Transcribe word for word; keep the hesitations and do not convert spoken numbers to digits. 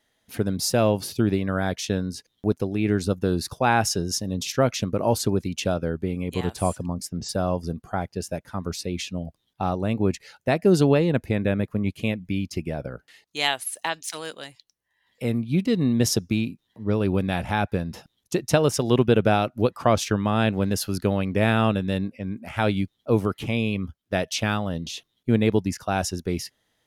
for themselves through the interactions with the leaders of those classes and instruction, but also with each other, being able yes. to talk amongst themselves and practice that conversational uh, language. That goes away in a pandemic when you can't be together. Yes, absolutely. And you didn't miss a beat really when that happened. T- tell us a little bit about what crossed your mind when this was going down, and then and how you overcame that challenge. You enabled these classes basically.